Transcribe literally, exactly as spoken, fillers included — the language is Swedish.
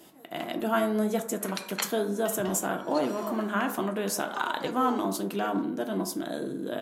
Du har en jätte, jättevacker tröja. Så är man så här, oj, var kommer den här ifrån? Och då är det så här, ah, det var någon som glömde den hos mig.